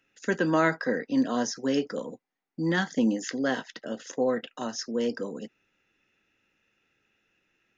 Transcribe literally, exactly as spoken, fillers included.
For the marker in Oswego, nothing is left of Fort Oswego.